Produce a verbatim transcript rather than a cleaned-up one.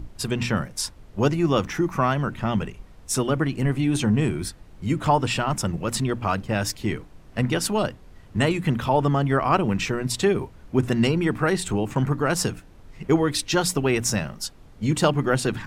of insurance. Whether you love true crime or comedy, celebrity interviews or news, you call the shots on what's in your podcast queue. And guess what? Now you can call them on your auto insurance too with the Name Your Price tool from Progressive. It works just the way it sounds. You tell Progressive